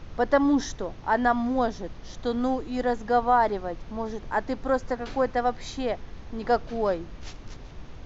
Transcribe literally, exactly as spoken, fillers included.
Потому что она может, что ну и разговаривать может, а ты просто какой-то вообще никакой.